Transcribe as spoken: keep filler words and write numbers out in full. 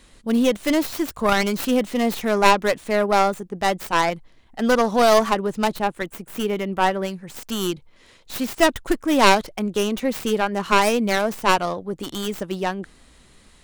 When he had finished his corn, and she had finished her elaborate farewells at the bedside, and little Hoyle had with much effort succeeded in bridling her steed, she stepped quickly out and gained her seat on the high, narrow saddle with the ease of a young